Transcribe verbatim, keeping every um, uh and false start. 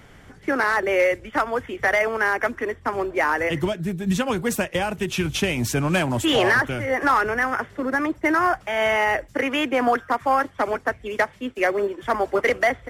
Diciamo sì, sarei una campionessa mondiale. Ecco, diciamo che questa è arte circense, non è uno sì, sport. Nasce, no, non è un, assolutamente no, eh, prevede molta forza, molta attività fisica, quindi diciamo potrebbe essere